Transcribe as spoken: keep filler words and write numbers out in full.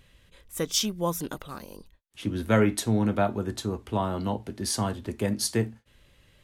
said she wasn't applying. She was very torn about whether to apply or not, but decided against it.